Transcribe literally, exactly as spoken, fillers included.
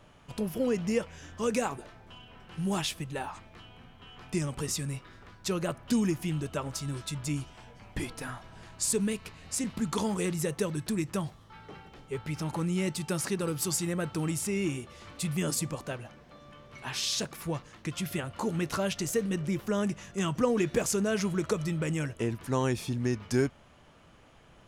dans ton front et te dire « Regarde, moi je fais de l'art ». T'es impressionné. Tu regardes tous les films de Tarantino, tu te dis « Putain, ce mec, c'est le plus grand réalisateur de tous les temps ». Et puis tant qu'on y est, tu t'inscris dans l'option cinéma de ton lycée et tu deviens insupportable. À chaque fois que tu fais un court-métrage, t'essaies de mettre des flingues et un plan où les personnages ouvrent le coffre d'une bagnole. Et le plan est filmé de...